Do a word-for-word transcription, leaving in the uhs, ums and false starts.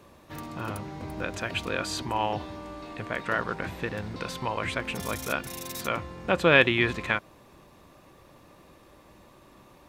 Um, that's actually a small impact driver to fit in the smaller sections like that. So that's what I had to use to kind of